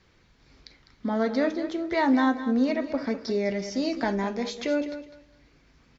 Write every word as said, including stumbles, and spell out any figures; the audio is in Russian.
молодежный чемпионат мира по хоккею россия канада счет